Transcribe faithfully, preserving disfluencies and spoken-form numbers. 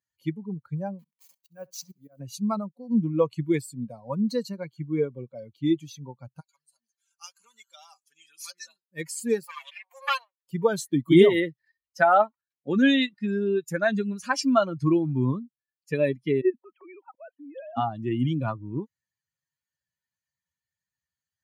기부금 그냥 지나치기 위한 십만 원 꾹 눌러 기부했습니다. 언제 제가 기부해볼까요? 기회 주신 것 같아 감사합니다. 아 그러니까 받은 액수에서 일부만 기부할 수도 있군요. 예. 자 오늘 그 재난지원금 사십만 원 들어온 분 제가 이렇게 또 종이로 갖고 왔습니다. 아 이제 일 인 가구